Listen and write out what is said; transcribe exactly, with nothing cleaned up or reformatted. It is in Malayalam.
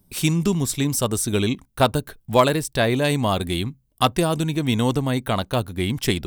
ഹിന്ദു മുസ്ലിം സദസ്സുകളിൽ കഥക് വളരെ സ്റ്റൈലായി മാറുകയും അത്യാധുനിക വിനോദമായി കണക്കാക്കുകയും ചെയ്തു.